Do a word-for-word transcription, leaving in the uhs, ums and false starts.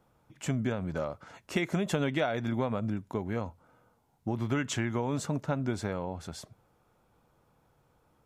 준비합니다. 케이크는 저녁에 아이들과 만들 거고요. 모두들 즐거운 성탄 되세요. 썼습니다.